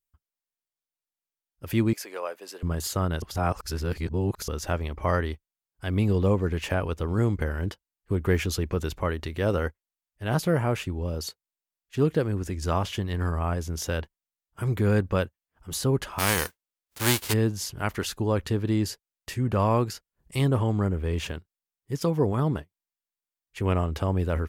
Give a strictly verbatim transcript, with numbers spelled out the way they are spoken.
A few weeks ago, I visited my son at was having a party. I mingled over to chat with the room parent, who had graciously put this party together, and asked her how she was. She looked at me with exhaustion in her eyes and said, "I'm good, but I'm so tired. Three kids, after-school activities, two dogs, and a home renovation. It's overwhelming." She went on to tell me that her